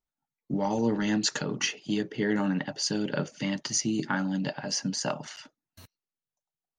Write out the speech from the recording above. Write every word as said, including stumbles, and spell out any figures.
While a Rams coach, he appeared on an episode of "Fantasy Island" as himself.